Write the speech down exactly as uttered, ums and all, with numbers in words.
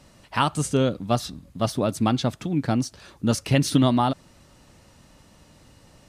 Härteste, was, was du als Mannschaft tun kannst. Und das kennst du normal.